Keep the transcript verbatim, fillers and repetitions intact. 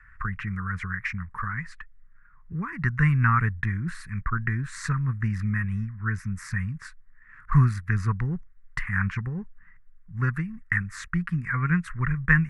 preaching the resurrection of Christ, why did they not adduce and produce some of these many risen saints whose visible, tangible, living, and speaking evidence would have been